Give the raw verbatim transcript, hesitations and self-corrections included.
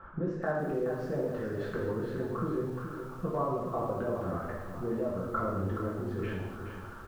Miss Abigail's sanitary stores included the bottle of Papa Del Rock, were never called into requisition.